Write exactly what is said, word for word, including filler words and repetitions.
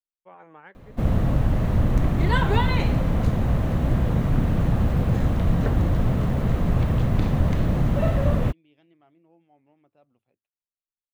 طبعًا معاك جدًا. You're not running. مين بيغني مع مين وهم عمرهم ما اتقابلوا في حتة.